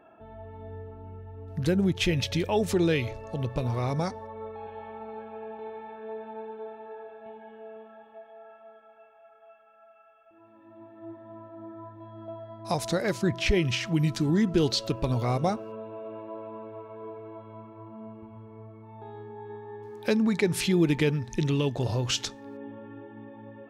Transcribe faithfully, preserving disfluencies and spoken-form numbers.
Then we change the overlay on the panorama. After every change, we need to rebuild the panorama. And we can view it again in the local host.